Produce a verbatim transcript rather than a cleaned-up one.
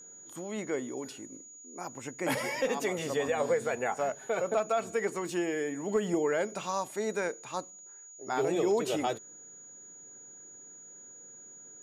租一个游艇，那不是更简单吗？经济学家会算账。但但是这个东西，如果有人他非得他买了游艇。